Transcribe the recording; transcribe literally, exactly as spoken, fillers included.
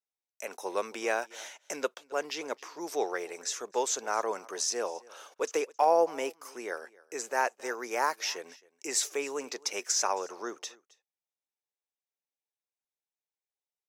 and Colombia, and the plunging approval ratings for Bolsonaro in Brazil, what they all make clear is that their reaction is failing to take solid root.